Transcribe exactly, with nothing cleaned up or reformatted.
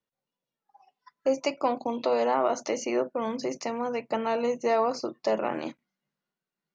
Este conjunto era abastecido por un sistema de canales de agua subterránea.